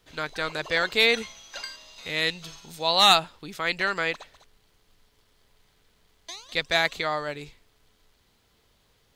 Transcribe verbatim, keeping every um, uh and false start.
knock down that barricade, and voila, we find Dermite. Get back here already.